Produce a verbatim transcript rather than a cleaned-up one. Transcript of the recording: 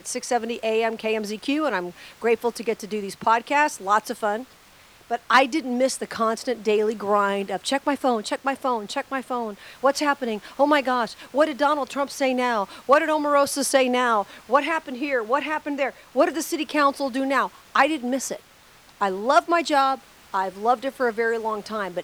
six seventy A M K M Z Q, and I'm grateful to get to do these podcasts. Lots of fun. But I didn't miss the constant daily grind of check my phone, check my phone, check my phone. What's happening? Oh my gosh, what did Donald Trump say now? What did Omarosa say now? What happened here? What happened there? What did the city council do now? I didn't miss it. I love my job. I've loved it for a very long time. But